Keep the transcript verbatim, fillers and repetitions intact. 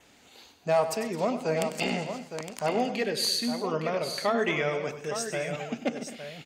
Now, I'll tell you one thing, I'll tell you one thing. I won't get a super amount of cardio with this thing.